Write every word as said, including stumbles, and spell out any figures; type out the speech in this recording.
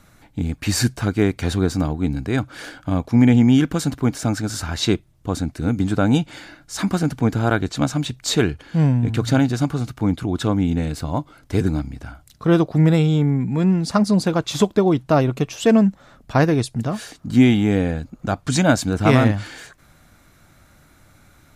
이 비슷하게 계속해서 나오고 있는데요. 어, 국민의힘이 일 퍼센트 포인트 상승해서 사십 퍼센트, 민주당이 삼 퍼센트 포인트 하락했지만 삼십칠, 음. 격차는 이제 삼 퍼센트 포인트로 오차범위 이내에서 대등합니다. 그래도 국민의힘은 상승세가 지속되고 있다 이렇게 추세는 봐야 되겠습니다. 예, 예, 나쁘지는 않습니다. 다만 예.